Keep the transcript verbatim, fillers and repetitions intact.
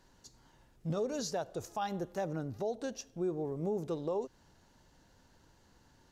Notice that to find the Thevenin voltage, we will remove the load.